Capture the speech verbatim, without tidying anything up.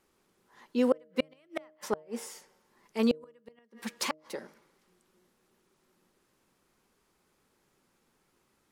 You would have been in that place, and you would have been the protector.